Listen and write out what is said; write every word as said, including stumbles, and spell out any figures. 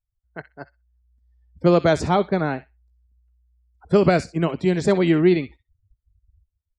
Philip asks, how can I? Philip asks, you know, do you understand what you're reading?